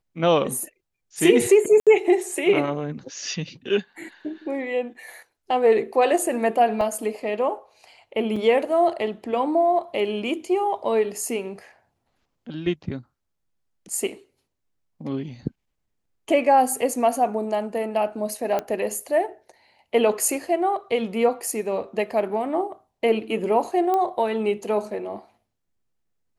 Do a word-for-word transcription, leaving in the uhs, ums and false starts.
No, Sí, sí, ¿sí? sí, sí, sí, Ah, sí. bueno, sí. Muy bien. A ver, ¿cuál es el metal más ligero? ¿El hierro, el plomo, el litio o el zinc? El litio. Sí. Uy. ¿Qué gas es más abundante en la atmósfera terrestre? ¿El oxígeno, el dióxido de carbono, el hidrógeno o el nitrógeno?